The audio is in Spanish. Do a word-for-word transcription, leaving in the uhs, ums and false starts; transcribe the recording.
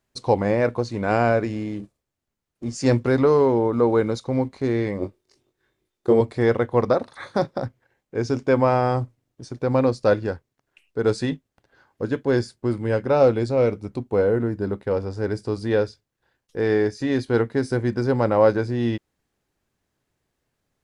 comer, cocinar y, y siempre lo, lo bueno es como que, como que recordar. Es el tema, es el tema nostalgia. Pero sí, oye, pues, pues muy agradable saber de tu pueblo y de lo que vas a hacer estos días. Eh, sí, espero que este fin de semana vayas